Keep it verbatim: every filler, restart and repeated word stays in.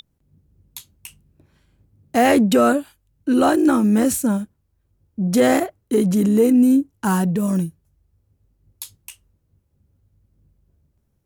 ẹ̀jọ lọ́nà mẹ́sàn-án jẹ́ èjì-lé-ní-àádọ́rin.